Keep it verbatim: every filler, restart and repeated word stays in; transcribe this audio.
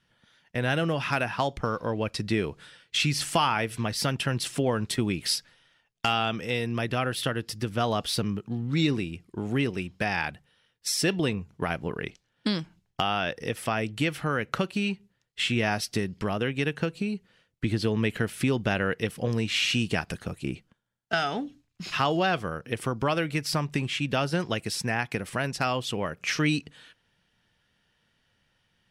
and I don't know how to help her or what to do. She's five. My son turns four in two weeks. Um, and my daughter started to develop some really, really bad sibling rivalry. Mm. Uh, if I give her a cookie, she asked, did brother get a cookie? Because it will make her feel better if only she got the cookie. Oh. However, if her brother gets something she doesn't, like a snack at a friend's house or a treat,